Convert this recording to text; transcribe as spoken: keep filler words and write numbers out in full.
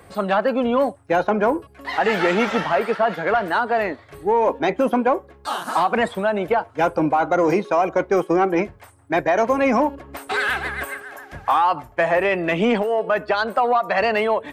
समझाते क्यों नहीं हो? क्या समझाऊं? अरे यही कि भाई के साथ झगड़ा ना करें। वो मैं क्यों समझाऊं? आपने सुना नहीं क्या? यार तुम बार बार वही सवाल करते हो, सुना नहीं? मैं बहरा तो नहीं हूँ। आप बहरे नहीं हो, मैं जानता हूँ आप बहरे नहीं हो।